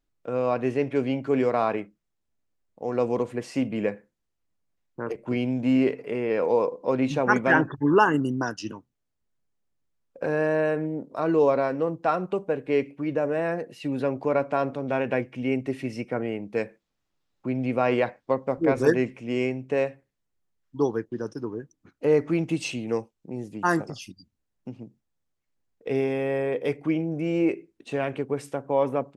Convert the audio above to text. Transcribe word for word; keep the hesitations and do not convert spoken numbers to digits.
uh, ad esempio, vincoli orari, ho un lavoro flessibile certo. e quindi eh, ho, ho diciamo... In parte van... anche online, immagino. Ehm, allora, non tanto perché qui da me si usa ancora tanto andare dal cliente fisicamente, quindi vai a, proprio a casa dove? del cliente. Dove? Qui da te dove? Eh, qui in Ticino, in Svizzera. Ah, in Ticino. Uh-huh. E, e quindi c'è anche questa cosa